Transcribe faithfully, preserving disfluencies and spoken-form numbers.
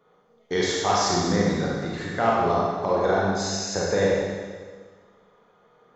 És fàcilment identificable pel gran setè.